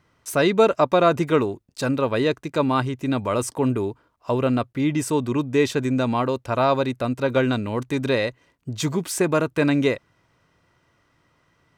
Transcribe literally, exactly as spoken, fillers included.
Cyber ಅಪರಾಧಿಗಳು ಜನ್ರ ವೈಯಕ್ತಿಕ ಮಾಹಿತಿನ ಬಳಸ್ಕೊಂಡು ಅವ್ರನ್ನ ಪೀಡಿಸೋ ದುರುದ್ದೇಶದಿಂದ ಮಾಡೋ ಥರಾವರಿ ತಂತ್ರಗಳ್ನ ನೋಡ್ತಿದ್ರೆ ಜುಗುಪ್ಸೆ ಬರತ್ತೆ ನಂಗೆ.